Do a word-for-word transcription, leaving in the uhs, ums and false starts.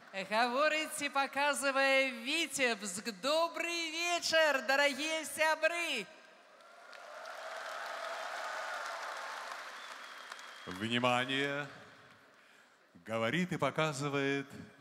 Говорите, показывая Витебск. Добрый вечер, дорогие сябры! Внимание! Говорит и показывает